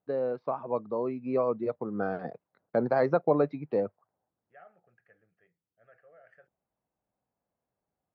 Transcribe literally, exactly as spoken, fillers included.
صاحبك ده يجي يقعد ياكل معاك، كانت عايزاك والله تيجي تاكل. يا عم كنت كلمتني انا كواقع خالتي.